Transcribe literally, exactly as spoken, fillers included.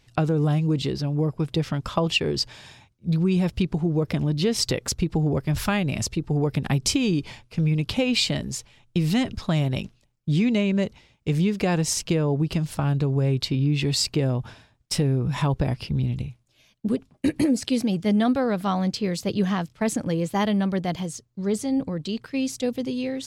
other languages and work with different cultures. We have people who work in logistics, people who work in finance, people who work in I T, communications, event planning, you name it. If you've got a skill, we can find a way to use your skill to help our community. Would, excuse me, the number of volunteers that you have presently, is that a number that has risen or decreased over the years?